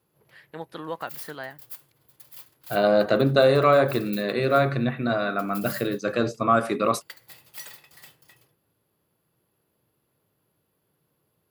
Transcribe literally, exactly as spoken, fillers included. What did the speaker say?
يمط الواقع بصلة يعني. آه طب انت ايه رايك ان ايه رايك ان احنا لما ندخل الذكاء الاصطناعي في دراسه